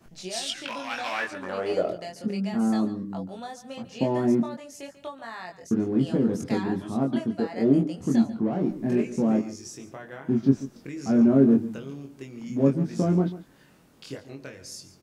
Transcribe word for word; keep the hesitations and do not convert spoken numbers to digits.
Diante do não cumprimento dessa obrigação, algumas medidas podem ser tomadas, em alguns casos, levar à detenção. Três meses sem pagar, prisão, tão temível prisão, que acontece.